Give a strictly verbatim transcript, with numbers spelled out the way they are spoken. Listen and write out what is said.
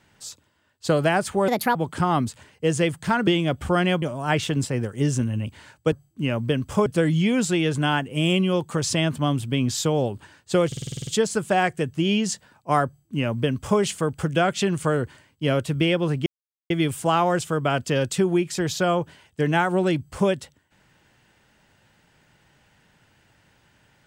So that's where the trouble comes, is they've kind of being a perennial, I shouldn't say there isn't any, but, you know, been put, there usually is not annual chrysanthemums being sold. So it's just the fact that these are, you know, been pushed for production for, you know, to be able to give, give you flowers for about uh, two weeks or so. They're not really put